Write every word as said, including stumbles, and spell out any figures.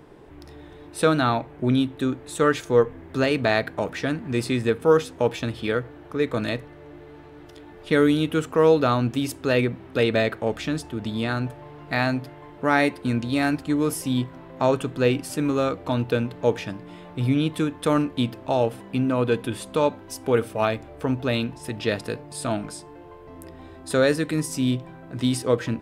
So now we need to search for playback option. This is the first option here. Click on it. Here you need to scroll down these play playback options to the end, and right in the end you will see how to play similar content option. You need to turn it off in order to stop Spotify from playing suggested songs. So as you can see, this option